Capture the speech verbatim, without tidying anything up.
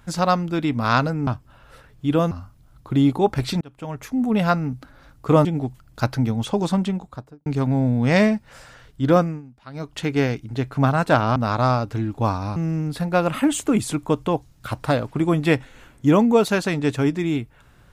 사람들이 많은 이런 그리고 백신 접종을 충분히 한 그런 선진국 같은 경우, 서구 선진국 같은 경우에 이런 방역 체계 이제 그만하자 나라들과 생각을 할 수도 있을 것도 같아요. 그리고 이제 이런 것에서 이제 저희들이